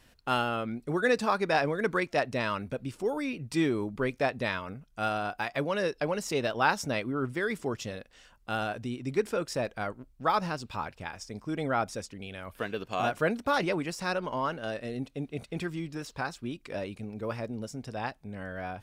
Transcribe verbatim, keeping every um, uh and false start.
Um, we're going to talk about, and we're going to break that down. But before we do break that down, uh, I want to I want to say that last night we were very fortunate. Uh, the the good folks at uh, Rob Has a Podcast, including Rob Cesternino, friend of the pod, uh, friend of the pod. Yeah, we just had him on uh, and in, in, interviewed this past week. Uh, you can go ahead and listen to that in our uh,